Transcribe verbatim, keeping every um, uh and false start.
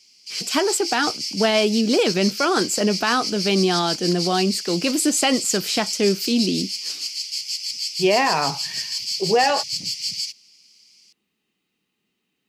Tell us about where you live in France and about the vineyard and the wine school. Give us a sense of Chateau Philly. Yeah, well,